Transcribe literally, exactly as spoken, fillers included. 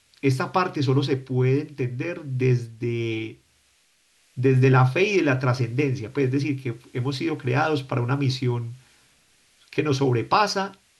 Esta parte solo se puede entender desde, desde la fe y de la trascendencia, pues es decir, que hemos sido creados para una misión que nos sobrepasa